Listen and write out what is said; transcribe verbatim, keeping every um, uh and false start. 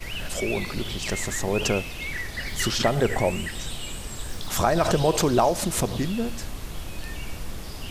froh und glücklich, dass das heute zustande kommt. Frei nach dem Motto Laufen verbindet.